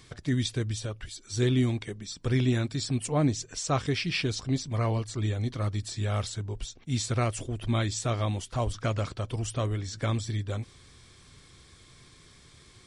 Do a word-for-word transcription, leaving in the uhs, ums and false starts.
აქტივისტებისათვის ზელიონკების ბრილიანტის მწვანის სახეში შესხმის მრავალწლიანი ტრადიცია არსებობს. ის რაც ხუთ მაისს საღამოს თავს გადახდათ რუსთაველის გამზრიდან